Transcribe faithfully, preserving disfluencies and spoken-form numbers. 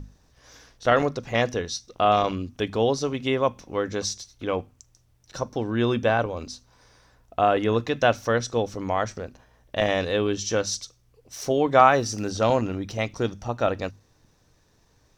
Starting with the Panthers, um, the goals that we gave up were just, you know, a couple really bad ones. Uh, you look at that first goal from Marchment, and it was just four guys in the zone, and we can't clear the puck out again.